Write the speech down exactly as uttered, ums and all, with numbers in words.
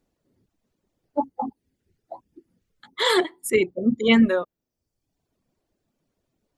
Sí, te entiendo.